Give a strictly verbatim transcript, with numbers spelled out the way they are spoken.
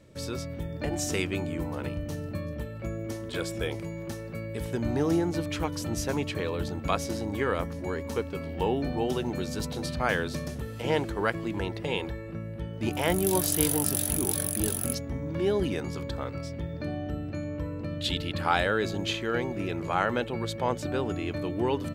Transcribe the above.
and saving you money. Just think, if the millions of trucks and semi-trailers and buses in Europe were equipped with low rolling resistance tires and correctly maintained, the annual savings of fuel could be at least millions of tons. G T Tire is ensuring the environmental responsibility of the world of